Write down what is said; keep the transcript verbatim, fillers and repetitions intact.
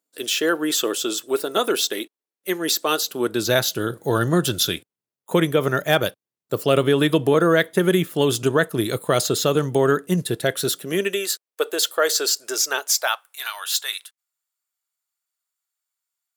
and share resources with another state in response to a disaster or emergency. Quoting Governor Abbott, the flood of illegal border activity flows directly across the southern border into Texas communities, but this crisis does not stop in our state.